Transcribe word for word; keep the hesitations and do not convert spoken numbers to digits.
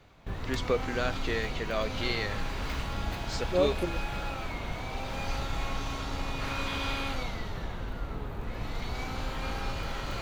plus populaire que, que le hockey. Euh, surtout. Ouais, okay.